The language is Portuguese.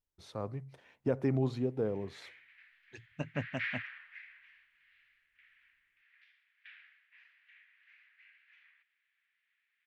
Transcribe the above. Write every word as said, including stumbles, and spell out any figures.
sabe? E a teimosia delas.